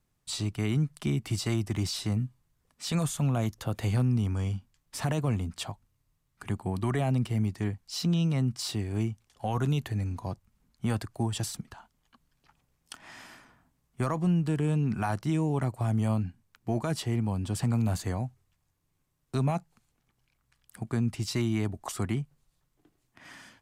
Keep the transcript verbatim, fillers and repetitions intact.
지계 인기 디제이들이신 싱어송라이터 대현님의 살에 걸린 척, 그리고 노래하는 개미들 싱잉앤츠의 어른이 되는 것 이어듣고 오셨습니다. 여러분들은 라디오라고 하면 뭐가 제일 먼저 생각나세요? 음악? 혹은 디제이의 목소리?